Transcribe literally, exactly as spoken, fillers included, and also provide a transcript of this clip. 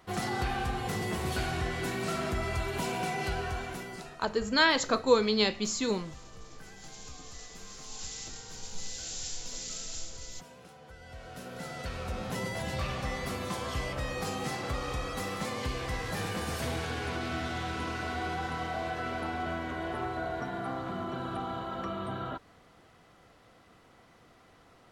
А ты знаешь, какой у меня писюн?